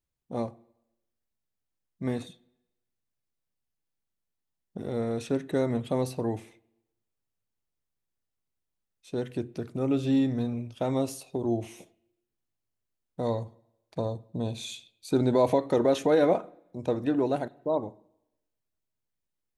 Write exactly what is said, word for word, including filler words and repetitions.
اه ماشي. آه شركة من خمس حروف. شركة تكنولوجي من خمس حروف. اه طب ماشي، سيبني بقى افكر بقى شوية بقى، انت بتجيب لي والله حاجات صعبة.